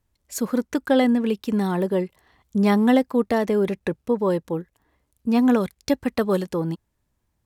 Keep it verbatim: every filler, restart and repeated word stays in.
സുഹൃത്തുക്കളെന്ന് വിളിക്കുന്ന ആളുകൾ ഞങ്ങളെ കൂട്ടാതെ ഒരു ട്രിപ്പ് പോയപ്പോൾ ഞങ്ങൾ ഒറ്റപ്പെട്ട പോലെ തോന്നി.